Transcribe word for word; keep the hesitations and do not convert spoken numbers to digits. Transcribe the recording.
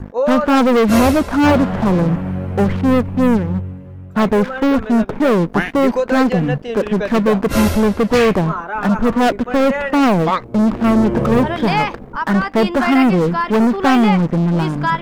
Her father was never tired of telling, or she of hearing, how they fought and killed the first dragon that had troubled the people of the border, and put out the first fires in time with the great drought, and fed the hungry when the famine was in the land.